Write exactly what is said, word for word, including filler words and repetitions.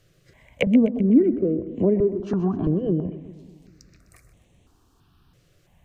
If you would communicate what it is that you want and need,